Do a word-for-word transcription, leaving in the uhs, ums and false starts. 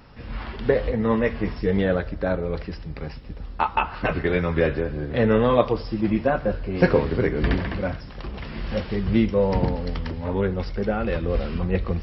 Beh, non è che sia mia la chitarra, l'ho chiesto in prestito. Ah, ah, perché lei non viaggia? E non ho la possibilità perché... D'accordo, prego. Grazie. Perché vivo, lavoro in ospedale, allora non mi è consentito.